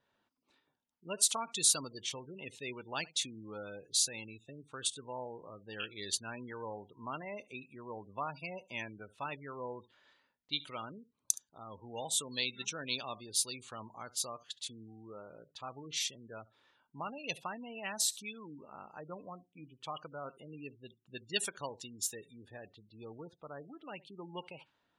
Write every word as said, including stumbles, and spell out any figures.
Let's talk to some of the children if they would like to uh, say anything. First of all, uh, there is nine-year-old Mane, eight-year-old Vahe, and five-year-old Dikran, uh, who also made the journey, obviously, from Artsakh to uh, Tavush. And uh, Mane, if I may ask you, uh, I don't want you to talk about any of the, the difficulties that you've had to deal with, but I would like you to look ahead.